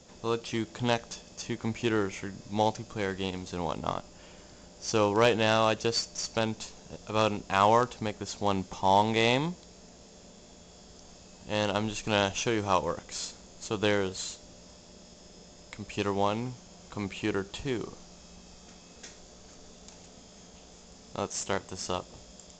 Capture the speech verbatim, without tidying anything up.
It'll let you connect to computers for multiplayer games and whatnot. So right now I just spent about an hour to make this one Pong game, and I'm just gonna show you how it works. So there's computer one, computer two. Let's start this up.